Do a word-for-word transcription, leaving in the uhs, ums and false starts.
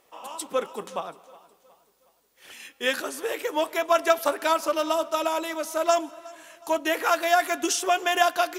तुझ पर कुर्बान। एक ग़ज़वे के मौके पर जब सरकार सल्लल्लाहु अलैहि वसल्लम को देखा गया कि दुश्मन मेरे आका की